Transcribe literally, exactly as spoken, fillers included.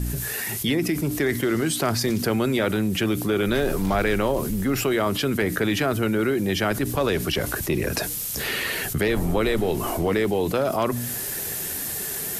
Yeni teknik direktörümüz Tahsin Tam'ın yardımcılıklarını Mareno, Gürsoy Yalçın ve kaleci antrenörü Necati Pala yapacak denildi. Ve voleybol. Voleybolda Avrupa